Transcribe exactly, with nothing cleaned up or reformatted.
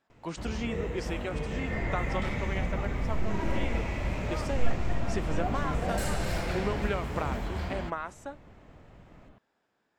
Com o estrugido, eu sei que é o estrugido, metade dos homens que comem esta merda não sabem como estrugido. Eu sei, sei fazer massa. O meu melhor prato é massa